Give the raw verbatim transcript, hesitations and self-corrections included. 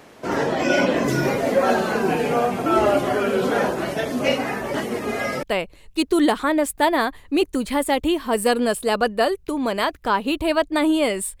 की तू लहान असताना मी तुझ्यासाठी हजर नसल्याबद्दल तू मनात काही ठेवत नाहीयेस.